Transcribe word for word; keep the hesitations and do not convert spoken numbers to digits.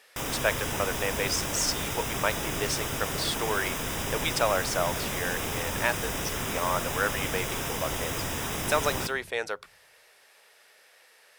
perspective from other fan bases and see what we might be missing from the story that we tell ourselves here in Athens and beyond, and wherever you may be, Bulldog fans. It sounds like Missouri fans are